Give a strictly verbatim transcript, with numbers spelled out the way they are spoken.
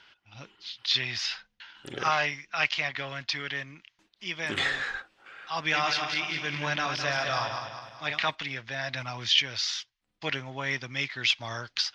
Jeez, uh, yeah. I I can't go into it. And even I'll be honest with you, even when I was at uh, my company event and I was just putting away the maker's marks,